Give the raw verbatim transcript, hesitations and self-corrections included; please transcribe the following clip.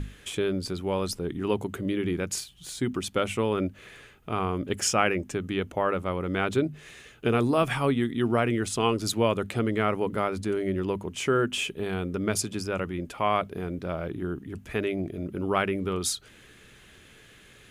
as well as the, your local community. That's super special and um, exciting to be a part of, I would imagine. And I love how you're, you're writing your songs as well. They're coming out of what God is doing in your local church and the messages that are being taught, and uh, you're, you're penning and, and writing those